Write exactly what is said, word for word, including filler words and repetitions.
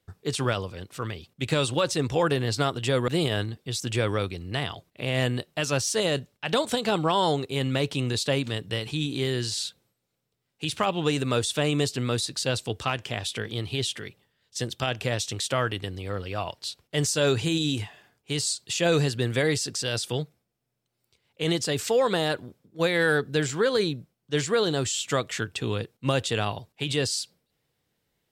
it's relevant for me because what's important is not the Joe Rogan then, it's the Joe Rogan now. And as I said, I don't think I'm wrong in making the statement that he is, he's probably the most famous and most successful podcaster in history since podcasting started in the early aughts. And so he, his show has been very successful, and it's a format where there's really, there's really no structure to it much at all. He just